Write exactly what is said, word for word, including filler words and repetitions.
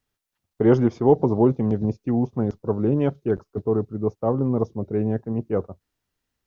Прежде всего позвольте мне внести устное исправление в текст, который предоставлен на рассмотрение Комитета.